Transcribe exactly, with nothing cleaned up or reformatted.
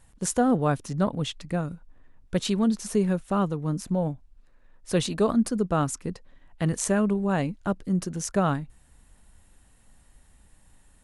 The star wife did not wish to go, but she wanted to see her father once more. So she got into the basket, and it sailed away up into the sky.